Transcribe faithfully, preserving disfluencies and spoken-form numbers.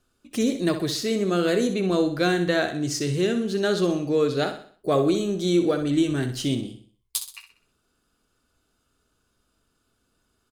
Mashariki na kusini magharibi mwa Uganda ni sehemu zinazoongoza kwa wingi wa milima nchini.